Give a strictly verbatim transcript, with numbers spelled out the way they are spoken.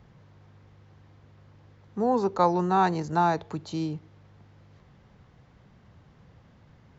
музыка луна не знает пути